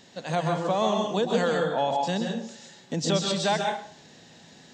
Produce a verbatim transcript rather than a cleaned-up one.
have her phone with her often. And so if she's act